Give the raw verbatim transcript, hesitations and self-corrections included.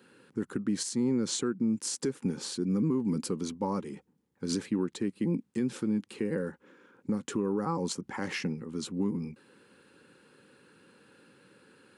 There could be seen a certain stiffness in the movements of his body, as if he were taking infinite care not to arouse the passion of his wound.